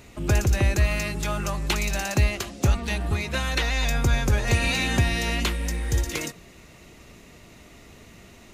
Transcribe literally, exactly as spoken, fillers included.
Perderé, yo lo cuidaré, yo te cuidaré, bebé. Dime que